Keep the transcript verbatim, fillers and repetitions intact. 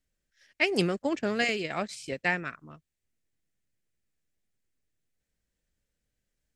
哎，你们工程类也要写代码吗？